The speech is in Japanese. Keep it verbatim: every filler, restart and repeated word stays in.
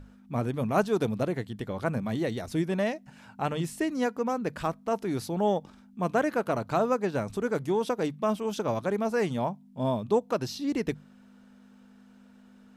まあでもラジオでも誰か聞いてるか分かんない。まあいいやいいや。それでね、あのせんにひゃくまんで買ったというその、まあ誰かから買うわけじゃん。それが業者か一般消費者か分かりませんよ。うん、どっかで仕入れて